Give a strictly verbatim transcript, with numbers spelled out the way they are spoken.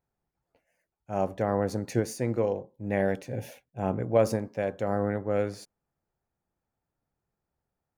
of Darwinism to a single narrative. Um, it wasn't that Darwin was